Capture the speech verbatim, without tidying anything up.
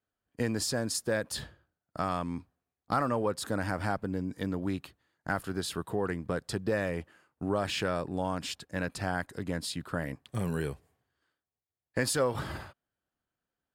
in the sense that um, I don't know what's going to have happened in, in the week after this recording, but today Russia launched an attack against Ukraine. Unreal. And so